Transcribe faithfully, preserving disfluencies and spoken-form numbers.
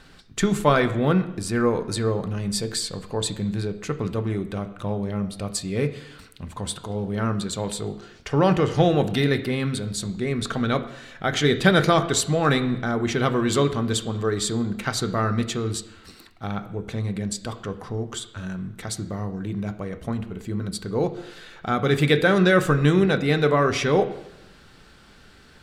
two five one, zero zero nine six. Of course, you can visit w w w dot galway arms dot c a. And of course, the Galway Arms is also Toronto's home of Gaelic games, and some games coming up. Actually, at ten o'clock this morning, uh, we should have a result on this one very soon. Castlebar Mitchells uh, were playing against Doctor Crokes. Um, Castlebar were leading that by a point with a few minutes to go. Uh, but if you get down there for noon at the end of our show,